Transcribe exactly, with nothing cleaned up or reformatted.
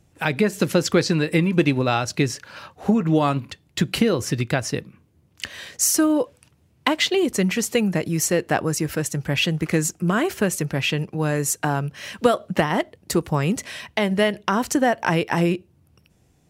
I guess the first question that anybody will ask is, who would want to kill Siti Kasim? So actually, it's interesting that you said that was your first impression, because my first impression was, um, well, that to a point. And then after that, I... I